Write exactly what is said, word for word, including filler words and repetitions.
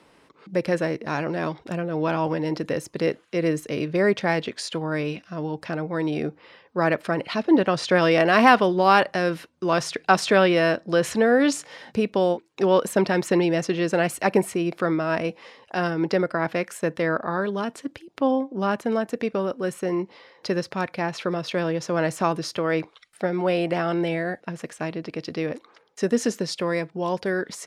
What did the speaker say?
because I, I don't know. I don't know what all went into this, but it, it is a very tragic story. I will kind of warn you right up front. It happened in Australia, and I have a lot of Australia listeners. People will sometimes send me messages, and I, I can see from my um, demographics that there are lots of people, lots and lots of people that listen to this podcast from Australia. So when I saw the story from way down there, I was excited to get to do it. So this is the story of Walter